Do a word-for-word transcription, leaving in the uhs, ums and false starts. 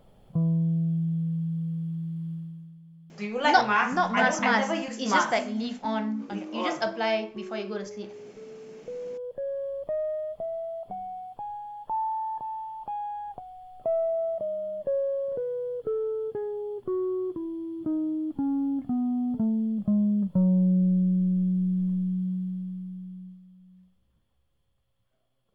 Do you like not, mask? Not mask, mask. I never used it's mask. Just like leave on. Leave you on. Just apply before you go to sleep.